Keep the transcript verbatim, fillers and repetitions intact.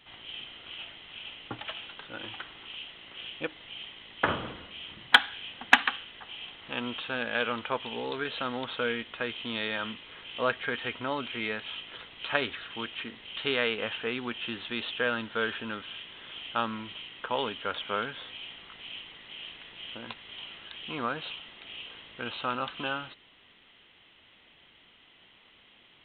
So, yep. And to add on top of all of this, I'm also taking a um, Electrotechnology S TAFE, which is T A F E, which is the Australian version of um, college, I suppose. So, anyways, better sign off now.